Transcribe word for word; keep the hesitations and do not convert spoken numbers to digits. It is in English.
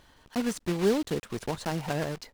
I was bewildered with what I heard.